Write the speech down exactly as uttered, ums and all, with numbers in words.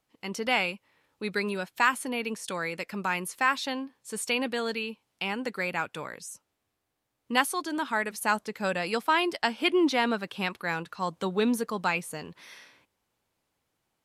And today, we bring you a fascinating story that combines fashion, sustainability, and the great outdoors. Nestled in the heart of South Dakota, you'll find a hidden gem of a campground called the Whimsical Bison.